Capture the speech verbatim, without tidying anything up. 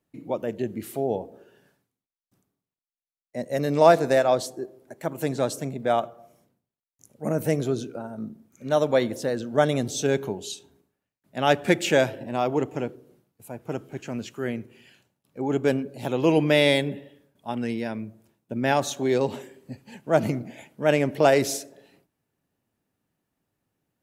what they did before. And, and in light of that, I was a couple of things I was thinking about. One of the things was, um, another way you could say is running in circles. And I picture, and I would have put a, if I put a picture on the screen, it would have been, had a little man on the um, the mouse wheel running, running in place.